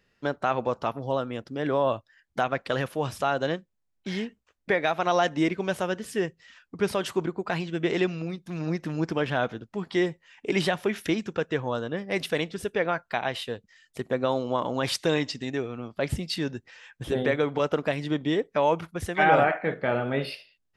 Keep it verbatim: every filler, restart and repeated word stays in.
aumentava, botava um rolamento melhor, dava aquela reforçada, né? E pegava na ladeira e começava a descer. O pessoal descobriu que o carrinho de bebê ele é muito, muito, muito mais rápido, porque ele já foi feito para ter roda, né? É diferente de você pegar uma caixa, você pegar uma, uma estante, entendeu? Não faz sentido. Você Sim. pega e bota no carrinho de bebê, é óbvio que vai ser melhor. Caraca, cara, mas